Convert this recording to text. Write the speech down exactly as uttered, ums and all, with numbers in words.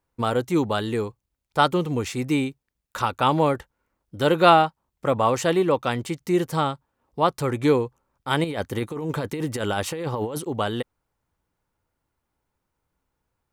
इमारती उबारल्यो, तातूंत मशिदी, खांका मठ, दर्गा, प्रभावशाली लोकांचीं तीर्थां वा थडग्यो आनी यात्रेकरूंखातीर जलाशय हवज उबारले.